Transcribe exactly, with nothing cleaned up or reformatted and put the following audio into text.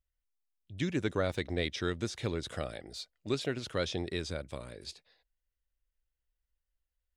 Due to the graphic nature of this killer's crimes, listener discretion is advised.